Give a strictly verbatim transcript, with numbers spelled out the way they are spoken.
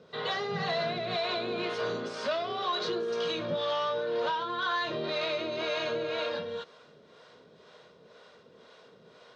days, so just keep on climbing.